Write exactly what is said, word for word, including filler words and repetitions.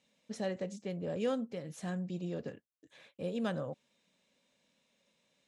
された時点では よんてんさんビリオドル、えー、今の